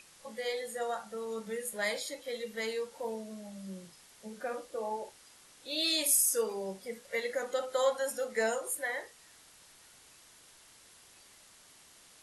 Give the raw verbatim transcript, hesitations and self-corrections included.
O deles, eu, do, do Slash, que ele veio com um, um cantor. Isso! Que ele cantou todas do Guns, né?